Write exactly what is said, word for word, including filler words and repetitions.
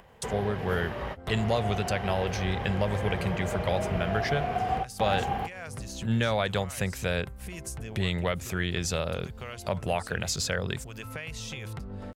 forward. We're in love with the technology, in love with what it can do for golf and membership. But no, I don't think that being Web three is a, a blocker necessarily.